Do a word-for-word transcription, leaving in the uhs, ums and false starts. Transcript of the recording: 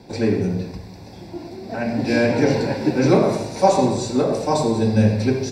Cleveland. And uh, just, there's a lot of fossils, a lot of fossils in the cliffs.